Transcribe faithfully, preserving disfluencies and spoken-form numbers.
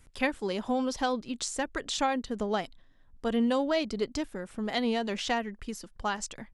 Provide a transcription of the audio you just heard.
Carefully, Holmes held each separate shard to the light, but in no way did it differ from any other shattered piece of plaster.